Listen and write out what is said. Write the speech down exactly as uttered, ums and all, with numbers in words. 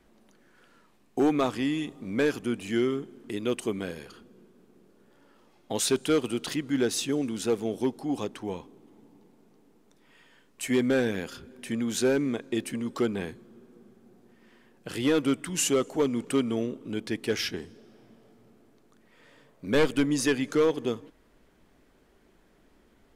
Ô Marie, Mère de Dieu et notre Mère, en cette heure de tribulation, nous avons recours à toi. Tu es Mère, tu nous aimes et tu nous connais. Rien de tout ce à quoi nous tenons ne t'est caché. Mère de miséricorde,